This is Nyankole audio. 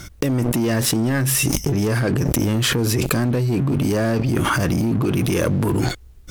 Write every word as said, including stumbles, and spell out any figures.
Emiti ya kinyaatsi eri ahagati y'enshozi kandi ahaiguru yaabyo hariyo eiguru rya buru.